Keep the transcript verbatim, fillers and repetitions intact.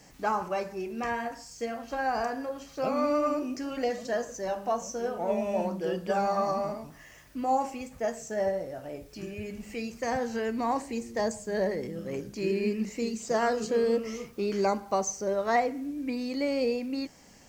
d'envoyer ma sœur Jeanne au champ. Tous les chasseurs passeront dedans. Mon fils, ta sœur est une fille sage, mon fils, ta sœur est une fille sage, il en passerait mille et mille.